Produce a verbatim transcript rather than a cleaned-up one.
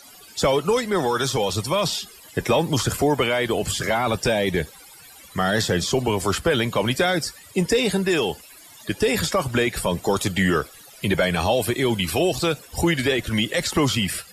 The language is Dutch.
zou het nooit meer worden zoals het was. Het land moest zich voorbereiden op schrale tijden. Maar zijn sombere voorspelling kwam niet uit. Integendeel, de tegenslag bleek van korte duur. In de bijna halve eeuw die volgde groeide de economie explosief.